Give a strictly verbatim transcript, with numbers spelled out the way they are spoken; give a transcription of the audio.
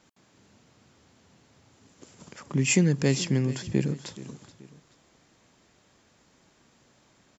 включи на пять минут вперед